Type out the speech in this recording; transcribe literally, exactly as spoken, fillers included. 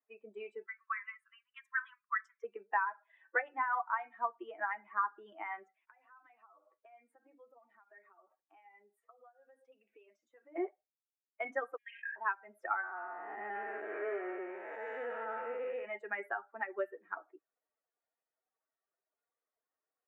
you can do to bring awareness. And I think it's really important to give back. Right now, I'm healthy and I'm happy and I have my health. And some people don't have their health. And a lot of us take advantage of it until something bad happens to our advantage of myself when I wasn't healthy.